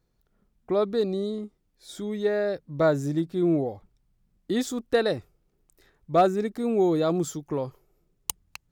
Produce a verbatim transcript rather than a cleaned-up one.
Kulɔ beni su yɛ baziliki nwɔ. Isu tɛlɛ baziliki nwɔ ya musu kulɔ.